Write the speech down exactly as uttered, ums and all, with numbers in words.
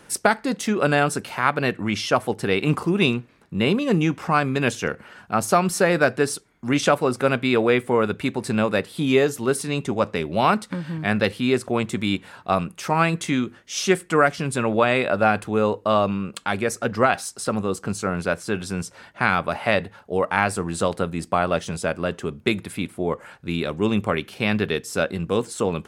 expected to announce a cabinet reshuffle today, including naming a new prime minister. Uh, some say that this reshuffle is going to be a way for the people to know that he is listening to what they want mm-hmm. and that he is going to be um, trying to shift directions in a way that will, um, I guess, address some of those concerns that citizens have ahead or as a result of these by-elections that led to a big defeat for the uh, ruling party candidates uh, in both Seoul and